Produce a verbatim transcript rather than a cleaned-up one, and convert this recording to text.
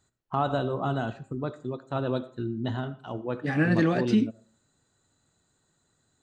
هذا لو انا اشوف الوقت الوقت هذا وقت المهن او وقت يعني انا زي ما تقول. دلوقتي